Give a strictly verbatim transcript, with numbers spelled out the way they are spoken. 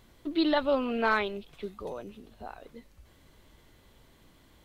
To be level nine to go inside.